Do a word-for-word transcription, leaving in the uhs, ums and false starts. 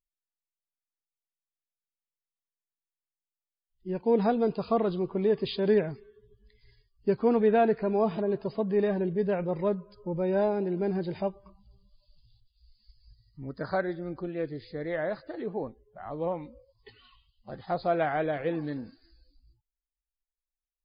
يقول: هل من تخرج من كلية الشريعة يكون بذلك مؤهلا للتصدي لأهل البدع بالرد وبيان المنهج الحق؟ متخرج من كلية الشريعة يختلفون، بعضهم قد حصل على علم